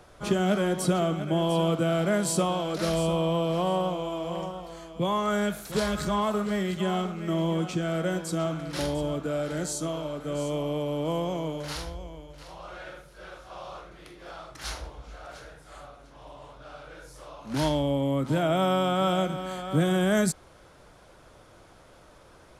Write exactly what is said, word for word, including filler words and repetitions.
کرتم مادر سادات، با افتخار میگم نوکرتم مادر سادات. مادر